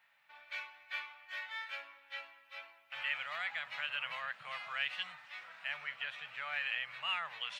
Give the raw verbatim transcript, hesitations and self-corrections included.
I'm David Orrick. I'm president of Orrick Corporation, and we've just enjoyed a marvelous